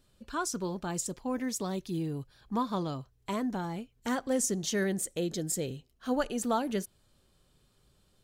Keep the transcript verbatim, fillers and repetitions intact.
Possible by supporters like you. Mahalo. And by Atlas Insurance Agency, Hawaii's largest